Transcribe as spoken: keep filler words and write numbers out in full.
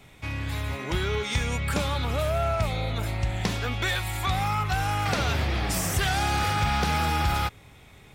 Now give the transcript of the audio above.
Will you come home before